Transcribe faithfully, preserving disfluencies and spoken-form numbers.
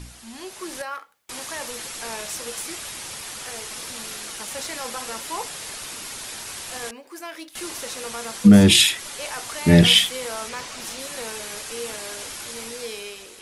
mon cousin, mon frère euh, sur le site, euh, qui, enfin sa chaîne en barre d'infos, euh, mon cousin Rikyu, sa chaîne en barre d'infos, et après euh, c'est euh, ma cousine euh, et euh, une amie et,